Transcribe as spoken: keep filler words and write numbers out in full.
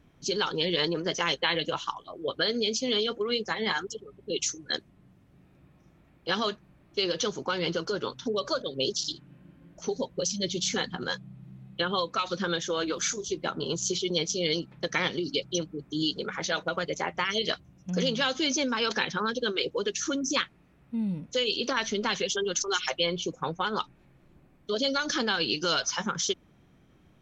一些老年人你们在家里待着就好了，我们年轻人又不容易感染，为什么不可以出门？然后这个政府官员就各种通过各种媒体苦口婆心的去劝他们，然后告诉他们说有数据表明其实年轻人的感染率也并不低，你们还是要乖乖在家待着。可是你知道最近吧又赶上了这个美国的春假，嗯，所以一大群大学生就冲到海边去狂欢了。昨天刚看到一个采访视频，